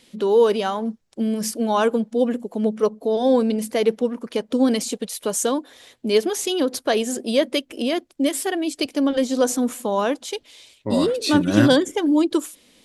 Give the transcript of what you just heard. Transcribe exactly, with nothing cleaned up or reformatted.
e há um, um, um órgão público como o Procon, o Ministério Público que atua nesse tipo de situação, mesmo assim, em outros países ia, ter, ia necessariamente ter que ter uma legislação forte, forte e uma né? vigilância muito